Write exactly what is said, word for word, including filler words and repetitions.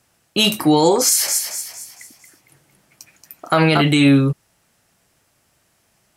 equals, I'm gonna do